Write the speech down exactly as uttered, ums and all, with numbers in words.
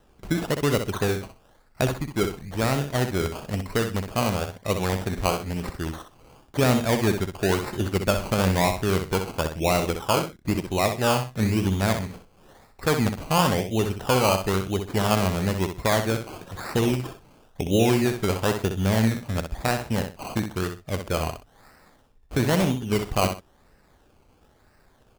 Two separate episodes has featured John Eldredge and Craig McDonough of Ransom Pilot Ministries. John Eldredge, of course, is the best-selling author of books like Wild at Heart, Beautiful Outlaw, and Moving Mountains. Craig McDonough was a co-author with John on a number of projects, a sage, a warrior for the hearts of men, and a passionate seeker of God. Presenting this podcast